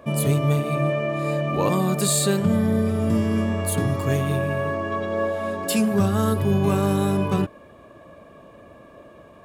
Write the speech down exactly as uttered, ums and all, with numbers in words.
最美我的神尊贵，听万古万邦。